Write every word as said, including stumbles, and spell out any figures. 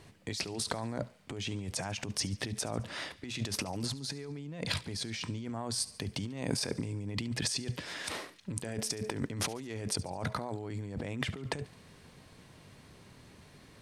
ist es losgegangen, du hast irgendwie zehn Stutz Eintritt gezahlt, bist in das Landesmuseum rein, ich bin sonst niemals dort rein, es hat mich irgendwie nicht interessiert. Und dann hat es dort im Foyer hat's eine Bar gehabt, wo irgendwie eine Band gespielt hat.